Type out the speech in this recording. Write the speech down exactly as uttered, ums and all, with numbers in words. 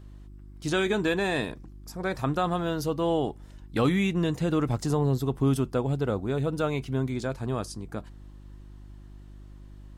기자회견 내내 상당히 담담하면서도 여유 있는 태도를 박지성 선수가 보여줬다고 하더라고요. 현장에 김현기 기자가 다녀왔으니까.